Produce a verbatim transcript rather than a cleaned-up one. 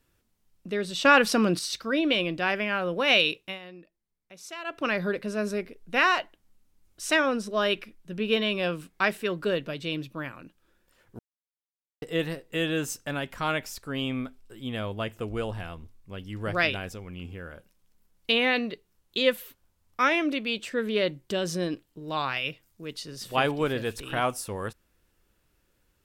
there's a shot of someone screaming and diving out of the way. And I sat up when I heard it because I was like, that sounds like the beginning of I Feel Good by James Brown. It It is an iconic scream, you know, like the Wilhelm. Like, you recognize right. it when you hear it. And if IMDb trivia doesn't lie, which is fifty fifty. Why would it? It's crowdsourced.